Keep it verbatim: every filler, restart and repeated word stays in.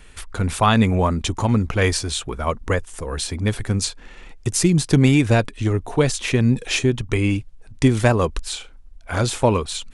confining one to commonplaces without breadth or significance, it seems to me that your question should be developed as follows.